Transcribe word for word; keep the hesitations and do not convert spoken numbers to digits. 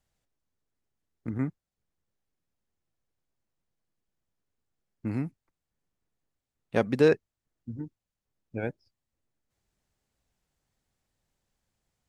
Hı hı. Hı hı. Ya bir de. Hı hı. Evet.